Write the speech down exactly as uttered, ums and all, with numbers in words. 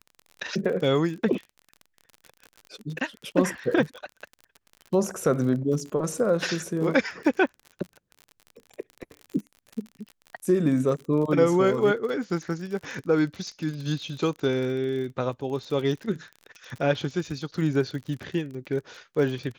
Heu, oui. Je je pense que je pense que ça devait bien se passer à H E C, Ouais. hein? Tu sais, les assos, les Heu, ouais, soirées. ouais, ouais, ça se passait bien. Non, mais plus qu'une vie étudiante, heu, par rapport aux soirées et tout. À H E C, c'est surtout les assos qui priment, donc heu, ouais, j'ai fait